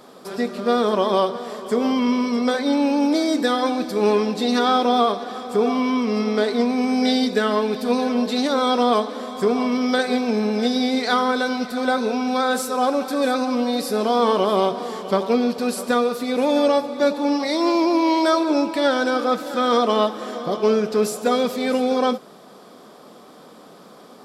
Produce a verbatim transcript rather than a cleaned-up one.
استكبارا ثم إني دعوتهم جهارا ثم إني دعوتهم جهارا ثم إني أعلنت لهم وأسررت لهم إسرارا فقلت استغفروا ربكم إنه كان غفارا فقلت استغفروا ربكم